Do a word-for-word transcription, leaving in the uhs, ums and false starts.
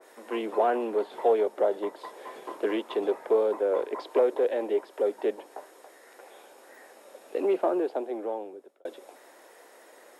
Everyone was for your projects, the rich and the poor, the exploiter and the exploited. Then we found there was something wrong with the project.